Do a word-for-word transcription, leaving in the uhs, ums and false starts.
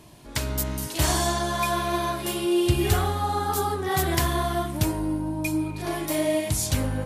Car il y en a la voûte des cieux.